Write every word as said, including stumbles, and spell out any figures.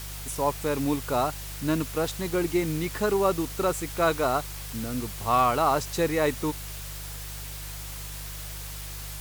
Software ಮೂಲ್ಕ ನನ್ ಪ್ರಶ್ನೆಗಳ್ಗೆ ನಿಖರ್ವಾದ್ ಉತ್ರ ಸಿಕ್ಕಾಗ ನಂಗ್ ಭಾಳ ಆಶ್ಚರ್ಯ ಆಯ್ತು.